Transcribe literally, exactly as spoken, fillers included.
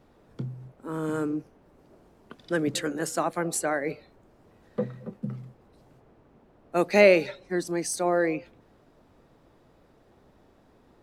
Um, let me turn this off, I'm sorry. Okay, here's my story.